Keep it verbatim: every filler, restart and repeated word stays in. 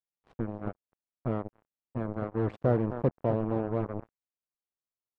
and, uh, and uh, we're starting football in oh eleven.